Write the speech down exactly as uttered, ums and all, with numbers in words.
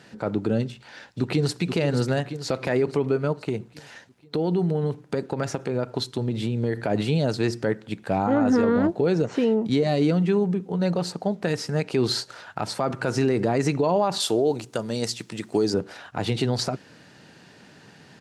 mercado grande do que nos pequenos, né? Só que aí o problema é o quê? Todo mundo pe- começa a pegar costume de ir em mercadinho, às vezes perto de casa e alguma Uhum, coisa, sim. e é aí onde o, o negócio acontece, né? Que os, as fábricas ilegais, igual o açougue também, esse tipo de coisa, a gente não sabe